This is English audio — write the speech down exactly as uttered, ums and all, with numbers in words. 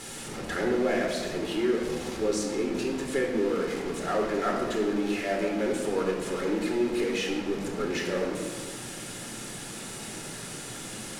Time elapsed, and here was the eighteenth of February without an opportunity having been afforded for any communication with the British government.